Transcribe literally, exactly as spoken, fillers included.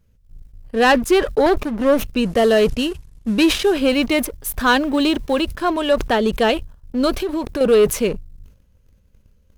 রাজ্যের okay Grove বিদ্যালয়টি বিশ্ব হেরিটেজ স্থানগুলির পরীক্ষামূলক তালিকায় নথিভুক্ত রয়েছে।